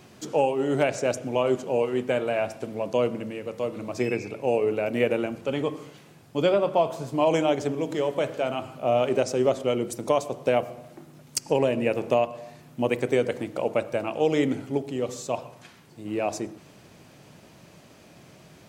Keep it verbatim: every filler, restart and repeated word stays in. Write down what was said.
Oy yhdessä ja sitten mulla on yksi Oy itselle ja sitten mulla on toiminimi, joka toimii, mä siirrin sille Oylle ja niin edelleen. Mutta, niin kuin, mutta joka tapauksessa mä olin aikaisemmin lukio-opettajana, itässä Jyväskylän yliopiston kasvattaja olen ja tota, matikka-tietotekniikka-opettajana olin lukiossa ja sitten